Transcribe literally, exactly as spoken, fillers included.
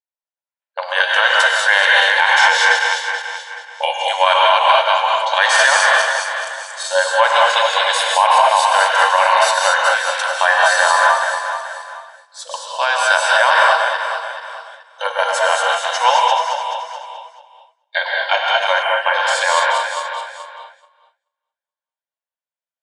那我要专注实验of new iPod Glacier. So what you're using is smartphone starter running security to play that down. So close that down. Go back to the control. And I can play the sound.